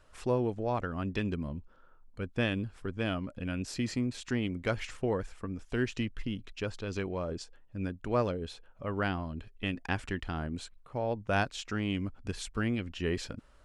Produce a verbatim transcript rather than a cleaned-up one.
flow of water on Dindymum, but then, for them, an unceasing stream gushed forth from the thirsty peak just as it was, and the dwellers around in aftertimes called that stream the Spring of Jason.